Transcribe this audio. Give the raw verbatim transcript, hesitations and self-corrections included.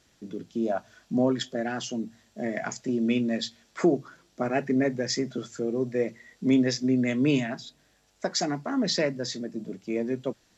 στην Τουρκία μόλις περάσουν ε, αυτοί οι μήνες που παρά την έντασή τους θεωρούνται μήνες νηνεμίας, θα ξαναπάμε σε ένταση με την Τουρκία, διότι το